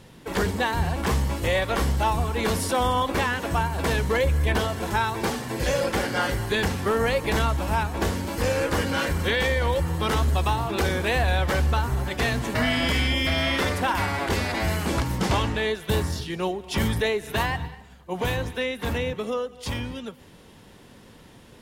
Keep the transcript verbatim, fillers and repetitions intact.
Every night, ever thought he was some kind of fight? They're breaking up the house. Every night, they're breaking up the house. Every night, they open up a bottle and everybody gets real tired. Monday's this, you know, Tuesday's that. Wednesday's the neighborhood chewing the